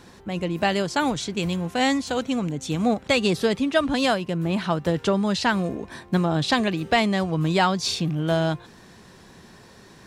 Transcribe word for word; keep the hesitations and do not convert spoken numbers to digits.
每个礼拜六上午十点零五分收听我们的节目，带给所有听众朋友一个美好的周末上午。那么上个礼拜呢，我们邀请了